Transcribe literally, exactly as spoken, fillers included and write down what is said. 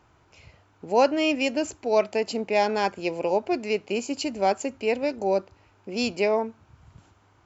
Водные виды спорта. Чемпионат Европы две тысячи двадцать первый год. Видео.